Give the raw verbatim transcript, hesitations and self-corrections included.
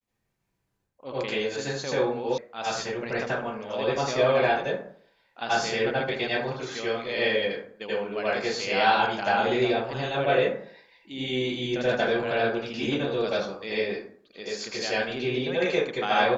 Ok, entonces según vos, hacer un préstamo no demasiado grande, hacer una pequeña construcción eh, de un lugar que sea habitable, digamos, en la pared y, y tratar de buscar algún inquilino en todo caso. Eh, es que sea un inquilino y que, que pague